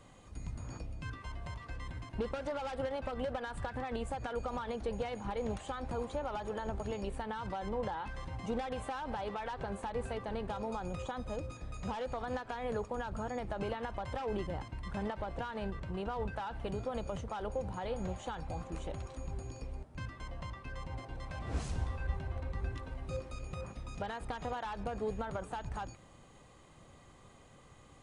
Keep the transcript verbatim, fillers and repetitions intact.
બિપરજોય વાવાઝોડાને પગલે બનાસકાંઠાના ડીસા તાલુકામાં અનેક જગ્યાએ ભારે નુકસાન થયું છે। વાવાઝોડાના પગલે ડીસાના વરનોડા, જૂના ડીસા, બાઈબાડા, કંસારી સહિત અનેક ગામોમાં નુકસાન થયું। ભારે પવનના કારણે લોકોના ઘર અને તબેલાના પતરા ઉડી ગયા। ઘરના પતરા અને નીવા ઉડતા ખેડૂતો અને પશુપાલકો ભારે નુકસાન પહોંચ્યું છે। બનાસકાંઠામાં રાતભર ધોધમાર વરસાદ ખાબક્યો।